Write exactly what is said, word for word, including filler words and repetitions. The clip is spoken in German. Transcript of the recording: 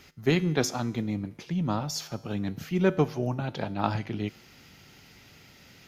Wegen des angenehmen Klimas verbringen viele Bewohner der nahegelegenen